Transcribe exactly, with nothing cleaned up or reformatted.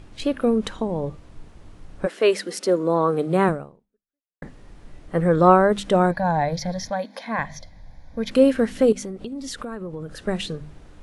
She had grown tall. Her face was still long and narrow, and her large dark eyes had a slight cast, which gave her face an indescribable expression.